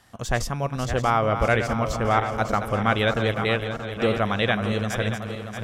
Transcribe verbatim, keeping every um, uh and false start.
O sea, ese amor no se va a evaporar, ese amor se va a transformar y ahora te voy a querer de otra manera, no voy a pensar en